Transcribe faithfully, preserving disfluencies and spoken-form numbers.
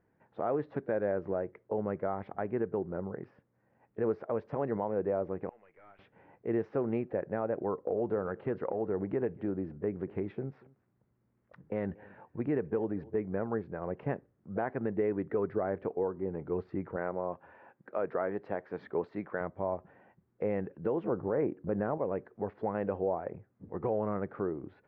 So I always took that as like, oh my gosh, I get to build memories. And it was, I was telling your mom the other day, I was like, oh my gosh, it is so neat that now that we're older and our kids are older, we get to do these big vacations and we get to build these big memories now. And I can't, back in the day, we'd go drive to Oregon and go see grandma, uh, drive to Texas, go see grandpa. And those were great. But now we're like, we're flying to Hawaii. We're going on a cruise.